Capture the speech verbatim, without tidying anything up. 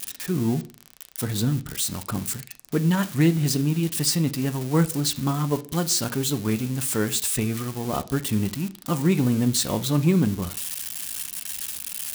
who, for his own personal comfort, would not rid his immediate vicinity of a worthless mob of bloodsuckers awaiting the first favorable opportunity of regaling themselves on human blood.